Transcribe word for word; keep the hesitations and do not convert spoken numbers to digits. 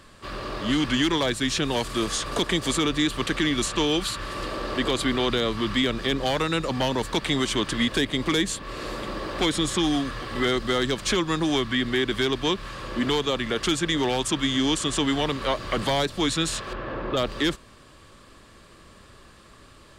The utilization of the cooking facilities, particularly the stoves, because we know there will be an inordinate amount of cooking which will be taking place. Persons who, where, where you have children who will be made available, we know that electricity will also be used, and so we want to advise persons that if